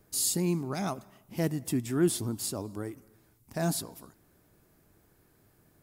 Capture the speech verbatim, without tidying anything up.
same route headed to Jerusalem to celebrate Passover.